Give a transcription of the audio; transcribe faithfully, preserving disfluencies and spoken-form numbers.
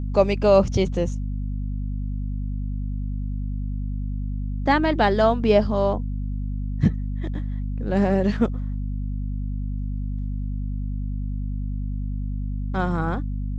cómicos chistes. Dame el balón, viejo. Claro. Ajá.